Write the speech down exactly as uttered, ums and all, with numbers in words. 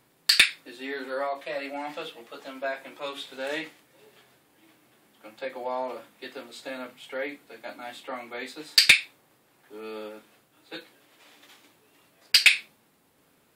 His ears are all cattywampus. We'll put them back in post today. It's going to take a while to get them to stand up straight. They've got nice strong bases. Good. Sit.